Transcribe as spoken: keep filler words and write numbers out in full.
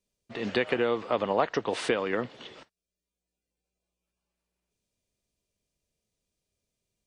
indicative of an electrical failure.